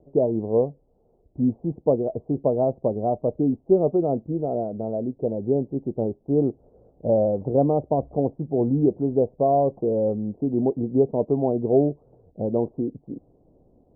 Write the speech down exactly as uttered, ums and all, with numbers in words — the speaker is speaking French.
ce qui arrivera. Puis si c'est pas, gra- si c'est pas grave, c'est pas grave. Parce qu'il se tire un peu dans le pied dans la, dans la Ligue canadienne, tu sais, qui est un style euh, vraiment, je pense, conçu pour lui. Il y a plus d'espace. Euh, tu sais, les, les gars sont un peu moins gros. Euh, donc, c'est, c'est,